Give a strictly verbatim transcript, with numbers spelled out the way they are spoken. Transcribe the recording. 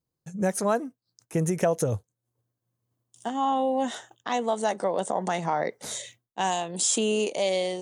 Next one, Kinsey Kelto. Oh, I love that girl with all my heart. Um, she is